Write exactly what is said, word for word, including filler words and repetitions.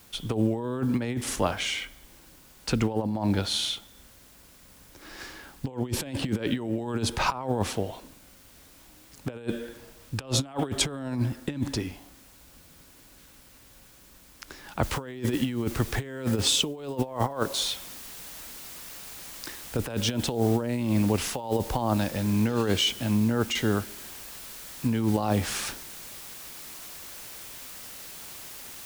the Word made flesh, to dwell among us. Lord, we thank you that your word is powerful, that it does not return empty. I pray that you would prepare the soil of our hearts, that that gentle rain would fall upon it and nourish and nurture new life.